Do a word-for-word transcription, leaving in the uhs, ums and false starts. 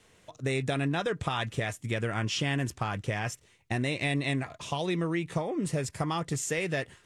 they've done another podcast together on Shannon's podcast, and they and and Holly Marie Combs has come out to say that